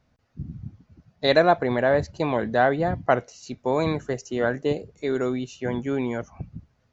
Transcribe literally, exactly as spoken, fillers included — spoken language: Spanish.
Era la primera vez que Moldavia participó en el Festival de Eurovisión Junior.